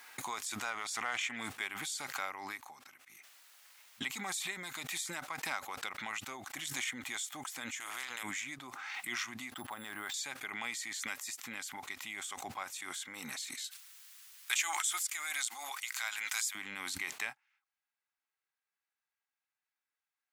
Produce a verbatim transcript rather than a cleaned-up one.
ko atsidavęs rašymui per visą karo laikotarpį. Likimas lėmė, kad jis nepateko tarp maždaug trisdešimties tūkstančių Vilniaus žydų išžudytų Paneriuose pirmaisiais nacistinės Vokietijos okupacijos mėnesiais. Tačiau Suckeveris buvo įkalintas Vilniaus gete,